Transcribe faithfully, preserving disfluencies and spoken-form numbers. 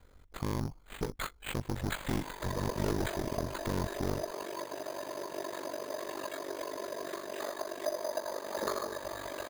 Tom Six shuffles his feet about nervously on the stone floor.